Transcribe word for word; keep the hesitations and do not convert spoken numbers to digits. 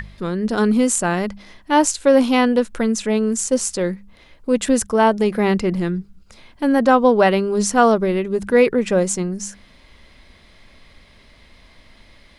Sigismund, on his side, asked for the hand of Prince Ring's sister, which was gladly granted him, and the double wedding was celebrated with great rejoicings.